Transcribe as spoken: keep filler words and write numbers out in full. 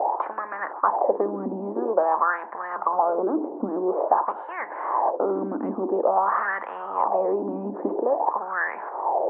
two more minutes left if we want to use them, but I've already blabbed long enough, so I will stop it here. Um, I hope you all had a very Merry Christmas, or